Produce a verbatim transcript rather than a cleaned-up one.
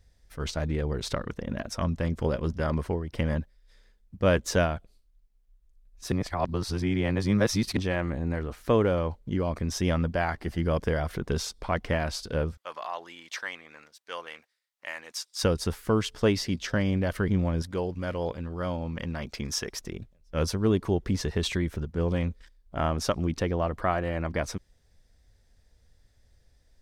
first idea where to start with any of that. So I'm thankful that was done before we came in. But uh, Sydney Scalabus is eating is Invest East Gym, and there's a photo you all can see on the back if you go up there after this podcast of, of Ali training in this building. And it's so it's the first place he trained after he won his gold medal in Rome in nineteen sixty. So it's a really cool piece of history for the building. Um, it's something we take a lot of pride in. I've got some